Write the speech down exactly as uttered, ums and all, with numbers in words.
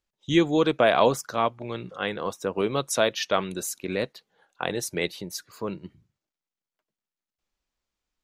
Hier wurde bei Ausgrabungen ein aus der Römerzeit stammendes Skelett eines Mädchens gefunden.